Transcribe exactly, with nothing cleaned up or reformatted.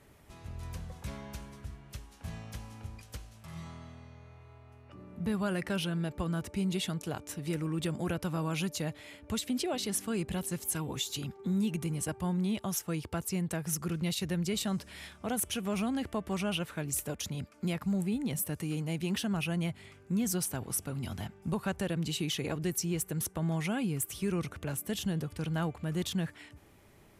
Była lekarzem ponad pięćdziesiąt lat. Wielu ludziom uratowała życie. Poświęciła się swojej pracy w całości. Nigdy nie zapomni o swoich pacjentach z grudnia siedemdziesiąt oraz przewożonych po pożarze w hali stoczni. Jak mówi, niestety jej największe marzenie nie zostało spełnione. Bohaterem dzisiejszej audycji Jestem z Pomorza jest chirurg plastyczny, doktor nauk medycznych,